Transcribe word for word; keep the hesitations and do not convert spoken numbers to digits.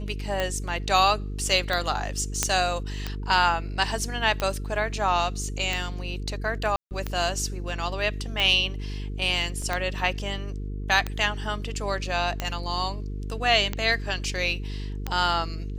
because my dog saved our lives. So um, my husband and I both quit our jobs, and we took our dog with us. We went all the way up to Maine and started hiking back down home to Georgia, and along the way in bear country, um,